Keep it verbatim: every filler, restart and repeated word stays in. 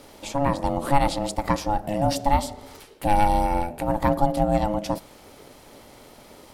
son las de mujeres, en este caso ilustres, que, que, bueno, que han contribuido mucho